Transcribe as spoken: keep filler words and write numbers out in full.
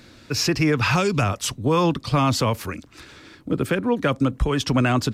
The City of Hobart's world-class offering, with the federal government poised to announce a